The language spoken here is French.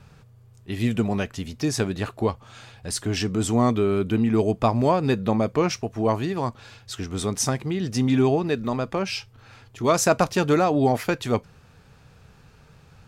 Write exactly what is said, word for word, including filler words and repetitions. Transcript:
Et vivre de mon activité, ça veut dire quoi? Est-ce que j'ai besoin de deux mille euros par mois net dans ma poche pour pouvoir vivre? Est-ce que j'ai besoin de cinq mille, dix mille euros net dans ma poche? Tu vois, c'est à partir de là où en fait tu vas...